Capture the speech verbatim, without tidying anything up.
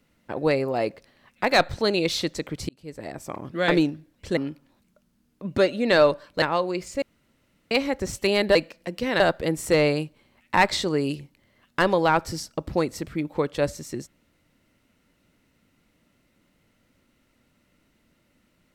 way. Like, I got plenty of shit to critique his ass on. Right. I mean, plenty. But, you know, like I always say, I had to stand like again up and say, actually, I'm allowed to appoint Supreme Court justices.